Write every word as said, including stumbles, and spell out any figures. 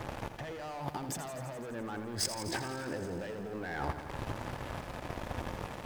Hey y'all, I'm Tyler Hubbard and my new song Turn is available now.